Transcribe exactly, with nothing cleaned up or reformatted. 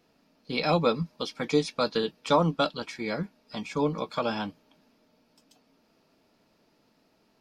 The album was produced by the John Butler Trio and Sean O'Callaghan.